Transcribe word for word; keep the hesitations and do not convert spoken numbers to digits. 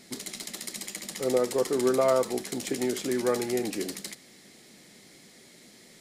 and I've got a reliable continuously running engine.